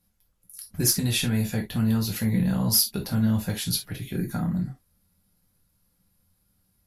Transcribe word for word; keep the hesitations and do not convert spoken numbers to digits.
This condition may affect toenails or fingernails, but toenail affections are particularly common.